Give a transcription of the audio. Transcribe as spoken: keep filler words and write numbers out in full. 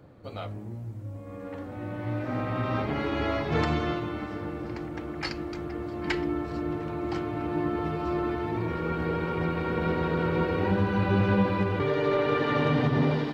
Guten Abend.